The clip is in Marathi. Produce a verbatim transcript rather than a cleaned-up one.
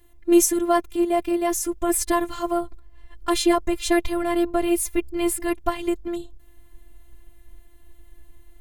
मी सुरुवात केल्या केल्या सुपरस्टार व्हावं अशी अपेक्षा ठेवणारे बरेच फिटनेस गट पाहिलेत मी.